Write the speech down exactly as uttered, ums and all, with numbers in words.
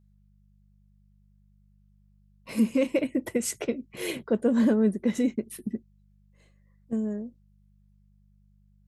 確かに。言葉は難しいですね。うん。